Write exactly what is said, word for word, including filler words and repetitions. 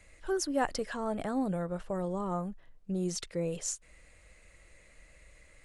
"Suppose we ought to call on Eleanor before long," mused Grace.